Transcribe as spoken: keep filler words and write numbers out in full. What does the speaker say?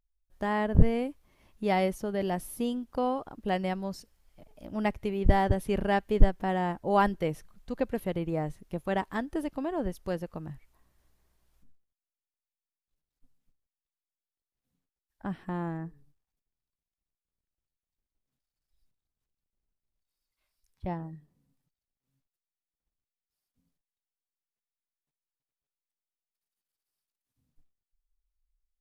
tarde y a eso de las cinco planeamos una actividad así rápida para, o antes. ¿Tú qué preferirías? ¿Que fuera antes de comer o después de comer? Ajá, ya.